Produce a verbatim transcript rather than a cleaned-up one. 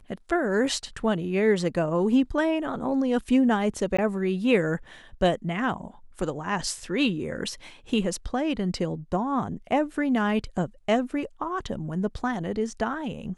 At first, twenty years ago, he played on only a few nights of every year, but now, for the last three years, he has played until dawn every night of every autumn when the planet is dying.